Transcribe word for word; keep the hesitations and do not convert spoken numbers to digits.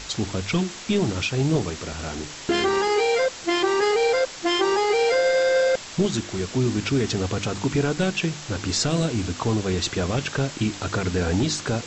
слухачоў і ў нашай новай праграме. Музыку, якую вы чуеце на пачатку перадачы, напісала і выконвае спявачка і акардэаністка